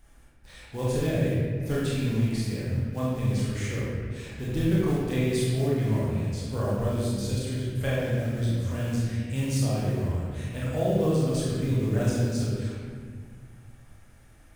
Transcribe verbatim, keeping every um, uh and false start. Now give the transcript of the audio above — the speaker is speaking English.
Well, today, thirteen weeks in, one thing is for sure. The difficult days for the Iranians, for our brothers and sisters, family members and friends inside Iran, and all those of us who feel the resonance of